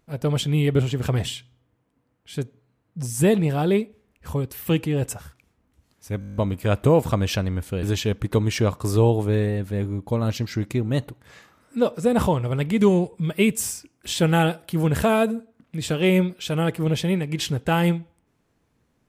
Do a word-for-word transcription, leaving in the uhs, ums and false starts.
התאום השני יהיה ב-שלושים וחמש. שזה נראה לי יכול להיות פריקי רצח. זה במקרה הטוב חמש שנים מפריד. זה שפתאום מישהו יחזור ו- וכל האנשים שהוא הכיר מתו. לא, זה נכון, אבל נגיד הוא מאיץ שנה לכיוון אחד, נשארים שנה לכיוון השני, נגיד שנתיים,